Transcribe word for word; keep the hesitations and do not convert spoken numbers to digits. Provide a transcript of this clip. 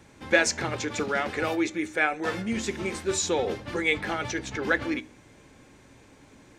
Best concerts around can always be found where music meets the soul, bringing concerts directly to